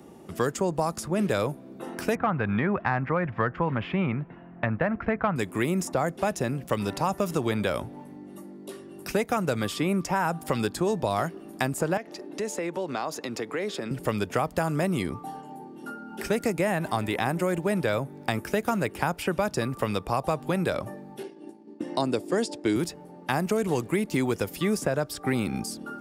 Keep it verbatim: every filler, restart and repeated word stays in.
VirtualBox window, click on the new Android virtual machine, and then click on the green Start button from the top of the window. Click on the Machine tab from the toolbar and select Disable Mouse Integration from the drop-down menu. Click again on the Android window and click on the Capture button from the pop-up window. On the first boot, Android will greet you with a few setup screens.